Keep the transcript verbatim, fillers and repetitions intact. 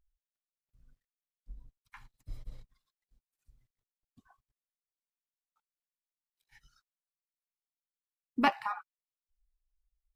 Beh,